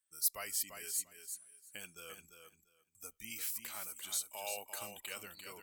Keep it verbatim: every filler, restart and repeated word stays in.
the spiciness, and the and the, the beef kind of just all come together and go